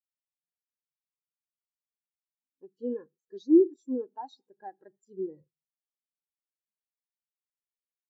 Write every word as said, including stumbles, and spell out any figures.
Афина, скажи мне, почему Наташа такая противная?